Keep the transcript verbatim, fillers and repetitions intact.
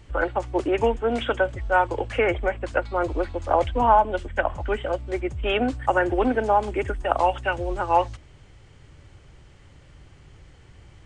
Einfach so Ego-Wünsche, dass ich sage, okay, ich möchte jetzt erstmal ein größeres Auto haben, das ist ja auch durchaus legitim, aber im Grunde genommen geht es ja auch darum heraus